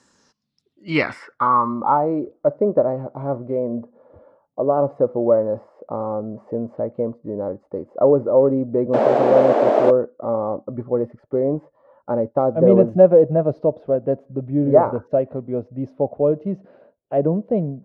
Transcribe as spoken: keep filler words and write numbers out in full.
Yes, um, I I think that I, ha- I have gained a lot of self awareness um, since I came to the United States. I was already big on self awareness before uh, before this experience, and I thought I there mean, was it's never it never stops, right? That's the beauty of yeah. the cycle because these four qualities, I don't think